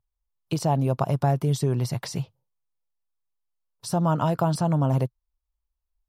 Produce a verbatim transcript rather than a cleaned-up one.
Isäni jopa epäiltiin syylliseksi. Samaan aikaan sanomalehdet